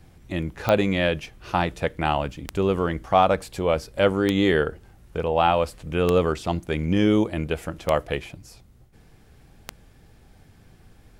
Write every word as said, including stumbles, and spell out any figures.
in cutting-edge, high technology, delivering products to us every year that allow us to deliver something new and different to our patients.